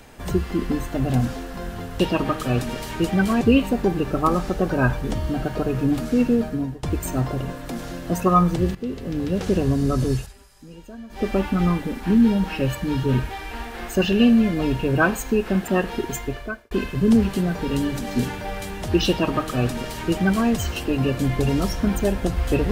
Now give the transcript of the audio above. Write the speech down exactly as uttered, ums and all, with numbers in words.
сети Instagram. Петр Бакайте, признавая, Рильс опубликовала фотографию, на которой демонстрирует ногу в фиксаторе. По словам звезды, у нее перелом лодыжки. Нельзя наступать на ногу минимум шесть недель. К сожалению, мои февральские концерты и спектакли вынуждена перенести, пишет Орбакайте, признаваясь, что идет на перенос концертов впервые.